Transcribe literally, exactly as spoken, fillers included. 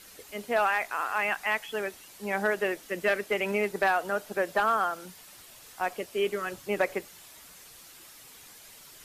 until I, I actually was, you know, heard the, the devastating news about Notre Dame uh, Cathedral and you know, like